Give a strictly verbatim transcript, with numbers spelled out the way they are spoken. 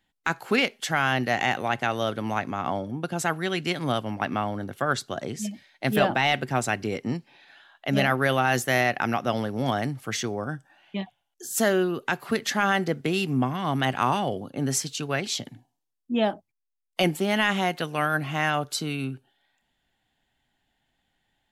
I quit trying to act like I loved them like my own because I really didn't love them like my own in the first place yeah. and felt yeah. bad because I didn't. And yeah. then I realized that I'm not the only one for sure. Yeah. So I quit trying to be mom at all in the situation. Yeah. And then I had to learn how to